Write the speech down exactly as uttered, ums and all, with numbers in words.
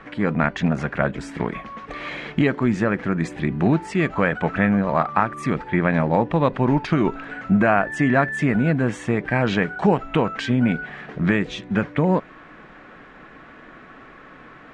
od načina za krađu struje. Iako iz elektrodistribucije, koja je pokrenula akciju otkrivanja lopova, poručuju da cilj akcije nije da se kaže ko to čini, već da to